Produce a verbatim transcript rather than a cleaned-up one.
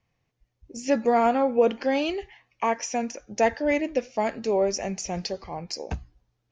Zebrano woodgrain accents decorated the front doors and center console.